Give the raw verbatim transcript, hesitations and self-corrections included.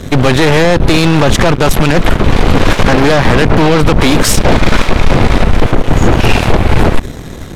बजे है तीन बजकर दस minute and we are headed towards the peaks.